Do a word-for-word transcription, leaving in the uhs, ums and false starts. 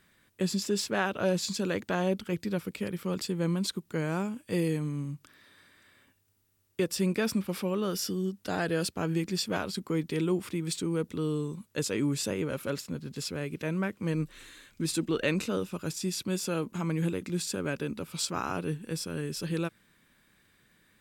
Jeg synes, det er svært, og jeg synes heller ikke, der er et rigtigt og forkert i forhold til, hvad man skulle gøre. Øhm, jeg tænker sådan fra forlagets side, der er det også bare virkelig svært at gå i dialog, fordi hvis du er blevet, altså i U S A i hvert fald, sådan er det desværre ikke i Danmark, men hvis du er blevet anklaget for racisme, så har man jo heller ikke lyst til at være den, der forsvarer det. Altså, så heller